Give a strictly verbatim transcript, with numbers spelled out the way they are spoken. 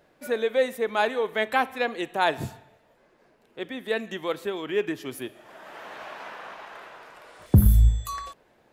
Il s'est levé, il s'est marié au vingt-quatrième étage. Et puis ils viennent divorcer au rez-de-chaussée.